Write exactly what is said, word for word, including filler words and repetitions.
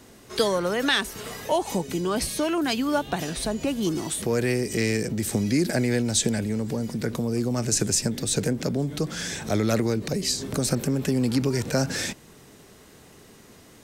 todo lo demás. Ojo, que no es solo una ayuda para los santiaguinos. Poder eh, difundir a nivel nacional, y uno puede encontrar, como digo, más de setecientos setenta puntos a lo largo del país. Constantemente hay un equipo que está